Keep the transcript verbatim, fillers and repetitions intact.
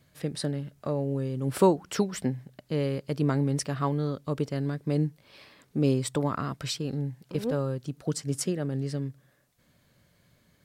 halvfemserne, og øh, nogle få tusind øh, af de mange mennesker havnede op i Danmark, men med store ar på sjælen, mm-hmm. efter de brutaliteter, man ligesom